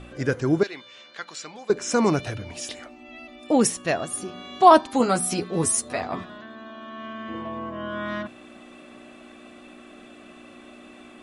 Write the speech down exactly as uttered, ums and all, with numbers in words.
i da te uverim kako sam uvek samo na tebe mislio. Uspeo si, potpuno si uspeo.